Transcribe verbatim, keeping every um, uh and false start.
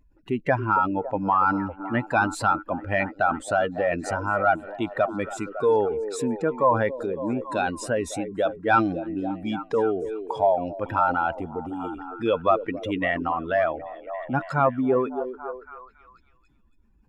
ที่จะหางบประมาณในการสร้างกำแพงตามชายแดนสหรัฐติดกับเม็กซิโกซึ่งจะก่อให้เกิดมีการใช้สิทธิ์ยับยั้งหรือวีโตของประธานาธิบดีเกือบว่าเป็นที่แน่นอนแล้วนักข่าว วี โอ เอ